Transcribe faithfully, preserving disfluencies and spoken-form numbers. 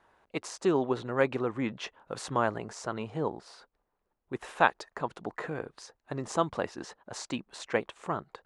It still was an irregular ridge of smiling sunny hills, with fat, comfortable curves, and in some places a steep, straight front.